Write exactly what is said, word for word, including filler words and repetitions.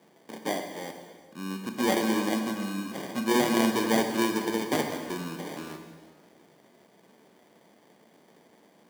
tutti vari movimenti di scivolamento dal preso per il testo benissimo.